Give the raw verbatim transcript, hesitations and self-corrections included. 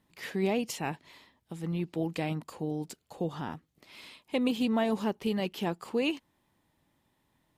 creator of a new board game called Koha. He mihi mai oha tēnei ki a koe.